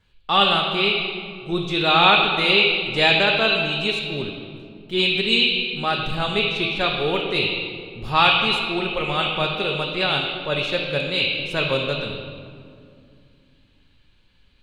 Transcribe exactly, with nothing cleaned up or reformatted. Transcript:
हालांकि गुजरात दे जैदातर निजी स्कूल केंद्री माध्यमिक शिक्षा बोर्ड ते भारती स्कूल प्रमाण पत्र मतेहान परिशद कन्नै सरबंधत न।